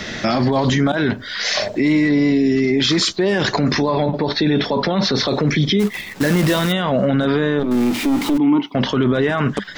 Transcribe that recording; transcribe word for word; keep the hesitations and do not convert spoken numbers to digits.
avoir du mal. Et j'espère qu'on pourra remporter les trois points. Ça sera compliqué. L'année dernière, on avait euh, fait un très bon match contre le Bayern